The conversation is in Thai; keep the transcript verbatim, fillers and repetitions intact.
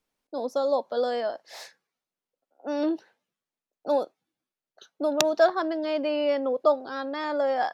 หนูสลบไปเลยอะ อืม หนู หนูไม่รู้จะทำยังไงดี หนูตกงานแน่เลยอะ